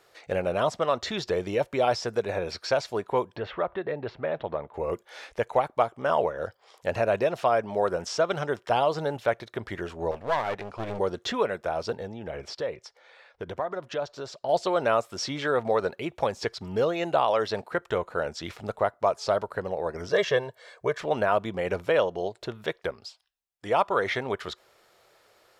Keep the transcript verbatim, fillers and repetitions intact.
In an announcement on Tuesday, the F B I said that it had successfully, quote, disrupted and dismantled, unquote, the Quackbot malware and had identified more than seven hundred thousand infected computers worldwide, including more than two hundred thousand in the United States. The Department of Justice also announced the seizure of more than eight point six million dollars in cryptocurrency from the Quackbot cybercriminal organization, which will now be made available to victims. The operation, which was